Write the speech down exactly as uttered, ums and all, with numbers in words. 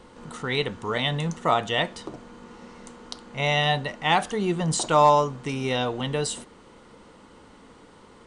create a brand new project. And after you've installed the uh, Windows